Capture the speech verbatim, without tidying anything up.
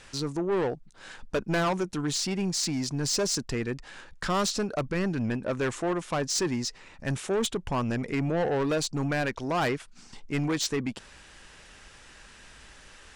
of the world, but now that the receding seas necessitated constant abandonment of their fortified cities and forced upon them a more or less nomadic life in which they became